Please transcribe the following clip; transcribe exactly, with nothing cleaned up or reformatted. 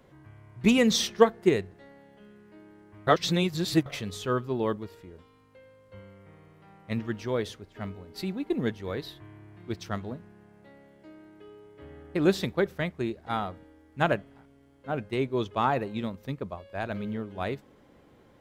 Be instructed. Crush needs instruction. Serve the Lord with fear. And rejoice with trembling. See, we can rejoice with trembling. Hey, listen, quite frankly, uh, not a not a day goes by that you don't think about that. I mean, your life